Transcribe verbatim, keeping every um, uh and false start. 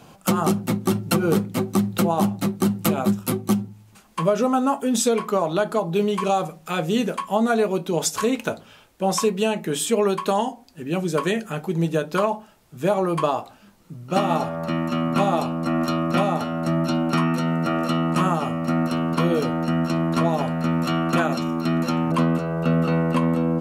un, deux, trois, quatre. On va jouer maintenant une seule corde, la corde demi-grave à vide en aller-retour strict. Pensez bien que sur le temps, eh bien, vous avez un coup de médiator vers le bas. Bas, bas, bas. un, deux, trois, quatre.